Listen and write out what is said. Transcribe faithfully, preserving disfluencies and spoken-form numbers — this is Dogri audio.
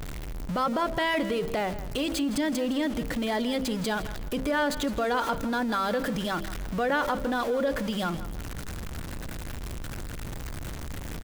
बाबा भैड़ देवता ऐ। एह् चीजां जेह्ड़ियां दिक्खने आह्लियां चीजां इतिहास च बड़ा अपना नांऽ रखदियां, बड़ा अपना ओह् रखदियां।